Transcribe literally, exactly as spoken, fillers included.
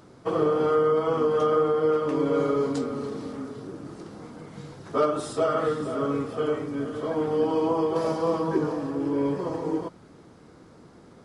بر سر زلفین تو